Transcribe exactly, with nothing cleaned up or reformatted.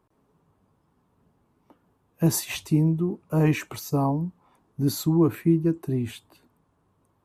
Assistindo à expressão de sua filha triste